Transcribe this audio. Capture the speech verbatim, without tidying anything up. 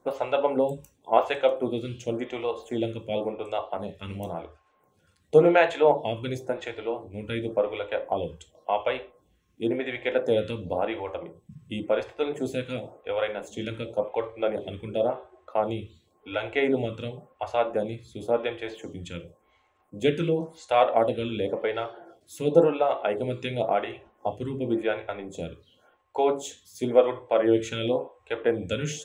ఒక సందర్భంలో Asia cup two thousand twenty టూలో శ్రీలంక పాల్గొంటుందా అనే అనుమానాలు. తొలి మ్యాచ్లో ఆఫ్ఘనిస్తాన్ చేతిలో నూట ఐదు పరుగులకే ఆల్అౌట్, ఆపై ఎనిమిది వికెట్ల తేడాతో భారీ ఓటమి. ఈ పరిస్థితులను చూశాక ఎవరైనా శ్రీలంక కప్ కొడుతుందని అనుకుంటారా? కానీ లంకేయులు మాత్రం అసాధ్యాన్ని సుసాధ్యం చేసి చూపించారు. జట్టులో స్టార్ ఆటగాళ్లు లేకపోయినా సోదరుల్లా ఐకమత్యంగా ఆడి అపురూప విజయాన్ని అందించారు. కోచ్ సిల్వర్వుడ్ పర్యవేక్షణలో కెప్టెన్ ధనుష్